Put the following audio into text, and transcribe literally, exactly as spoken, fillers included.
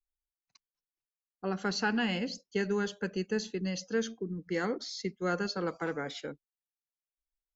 A la façana est hi ha dues petites finestres conopials situades a la part baixa.